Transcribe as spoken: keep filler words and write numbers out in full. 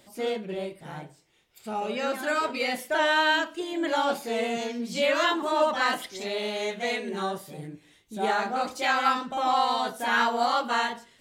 brykać. Co ja zrobię z takim losem? Wzięłam chłopa z krzywym nosem. Ja go chciałam pocałować.